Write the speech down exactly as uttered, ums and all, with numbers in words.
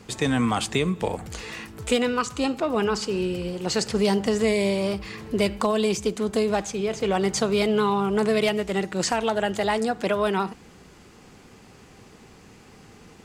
¿Tienen más tiempo? Tienen más tiempo, bueno, si los estudiantes de, de cole, instituto y bachiller, si lo han hecho bien, no, no deberían de tener que usarla durante el año, pero bueno...